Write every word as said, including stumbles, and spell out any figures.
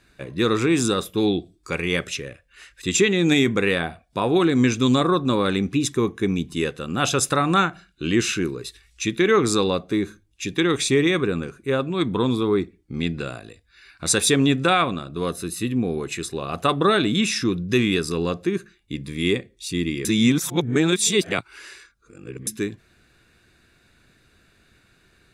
Держись за стул крепче. В течение ноября по воле Международного олимпийского комитета наша страна лишилась четырех золотых, четырех серебряных и одной бронзовой медали. А совсем недавно, двадцать седьмого числа, отобрали еще две золотых и две серебряных.